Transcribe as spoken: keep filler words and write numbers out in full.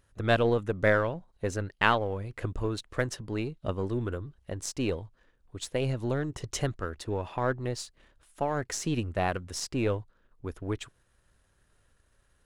The metal of the barrel is an alloy composed principally of aluminum and steel, which they have learned to temper to a hardness far exceeding that of the steel with which